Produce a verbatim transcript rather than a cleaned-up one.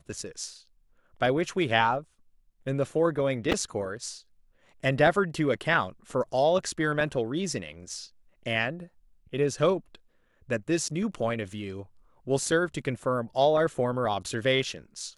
hypothesis, by which we have, in the foregoing discourse, endeavored to account for all experimental reasonings, and it is hoped that this new point of view will serve to confirm all our former observations.